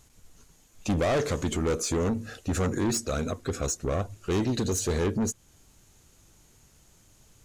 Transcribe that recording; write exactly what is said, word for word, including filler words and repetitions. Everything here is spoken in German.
Die Wahlkapitulation, die von Östein abgefasst war, regelte das Verhältnis